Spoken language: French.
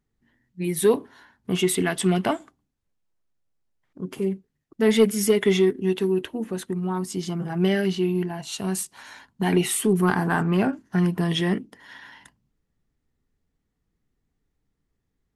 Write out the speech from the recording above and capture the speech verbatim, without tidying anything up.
réseau. Donc, je suis là, tu m'entends? Ok. Donc, je disais que je, je te retrouve parce que moi aussi, j'aime la mer. J'ai eu la chance d'aller souvent à la mer en étant jeune.